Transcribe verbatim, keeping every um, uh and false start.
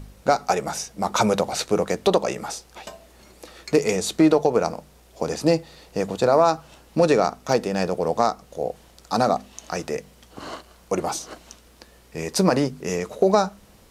があります。まあ、カムとかスプロケットとか言います。はい、で、えー、スピードコブラの方ですね。えー、こちらは文字が書いていないところがこう穴が開いております。えー、つまり、えー、ここが